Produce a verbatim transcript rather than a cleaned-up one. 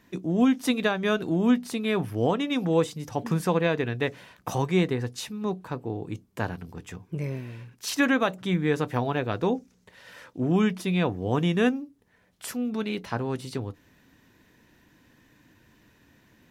우울증이라면 우울증의 원인이 무엇인지 더 분석을 해야 되는데 거기에 대해서 침묵하고 있다라는 거죠. 네. 치료를 받기 위해서 병원에 가도 우울증의 원인은 충분히 다루어지지 못.